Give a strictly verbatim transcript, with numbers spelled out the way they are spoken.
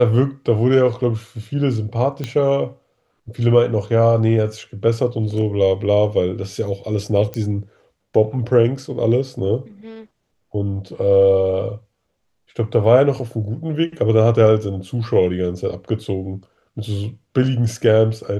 Da wirkt, da wurde er auch, glaube ich, für viele sympathischer. Und viele meinten auch, ja, nee, er hat sich gebessert und so, bla bla, weil das ist ja auch alles nach diesen Bombenpranks und alles, ne? Mhm. Und äh, ich glaube, da war er noch auf einem guten Weg, aber da hat er halt seine Zuschauer die ganze Zeit abgezogen. Mit so billigen Scams